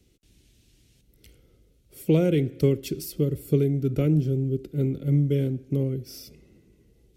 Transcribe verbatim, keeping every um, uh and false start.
Flaring torches were filling the dungeon with an ambient noise.